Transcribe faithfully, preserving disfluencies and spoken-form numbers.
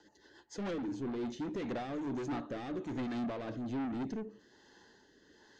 São eles o leite integral e o desnatado, que vem na embalagem de um litro,